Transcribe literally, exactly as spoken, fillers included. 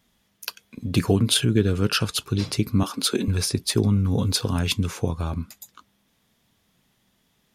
Die Grundzüge der Wirtschaftspolitik machen zu Investitionen nur unzureichende Vorgaben.